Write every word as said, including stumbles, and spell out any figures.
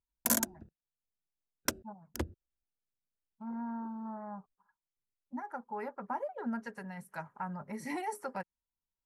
はい。ああ、なんかこう、やっぱバレるようになっちゃったじゃないですか。あの、エスエヌエス とか